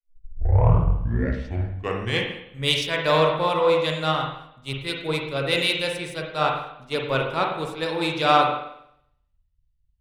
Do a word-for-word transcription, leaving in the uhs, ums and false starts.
मौसम कन्नै हमेशा डौर पर होई जन्नां, जित्थै कोई कदें नेईं दस्सी सकदा जे बरखा कुसलै होई जाह्ग।